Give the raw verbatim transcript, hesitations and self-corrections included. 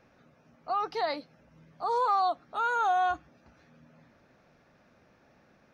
Okay. Oh, oh.